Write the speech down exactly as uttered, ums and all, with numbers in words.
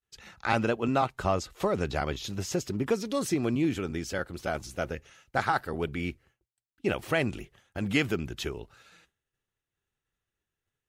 and that it will not cause further damage to the system, because it does seem unusual in these circumstances that the, the hacker would be, you know, friendly and give them the tool.